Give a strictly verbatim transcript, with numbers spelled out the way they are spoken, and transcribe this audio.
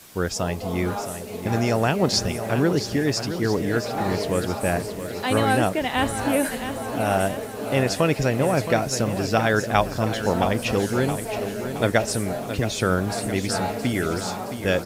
were assigned to you. And then the allowance thing, I'm really curious to hear what your experience was with that growing up. I know, I was going to ask you. Uh, and it's funny because I know I've got some desired outcomes for my children. I've got some concerns, maybe some fears that